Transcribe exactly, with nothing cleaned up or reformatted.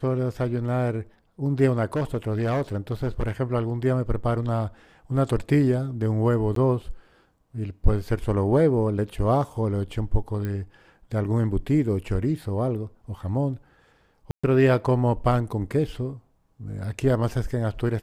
suelo desayunar un día una cosa, otro día otra. Entonces, por ejemplo, algún día me preparo una, una tortilla de un huevo o dos, y puede ser solo huevo, le echo ajo, le echo un poco de, de algún embutido, chorizo o algo, o jamón. Otro día como pan con queso. Eh, Aquí además es que en Asturias